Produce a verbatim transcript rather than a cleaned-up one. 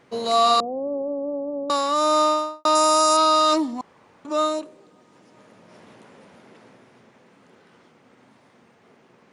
الله أكبر.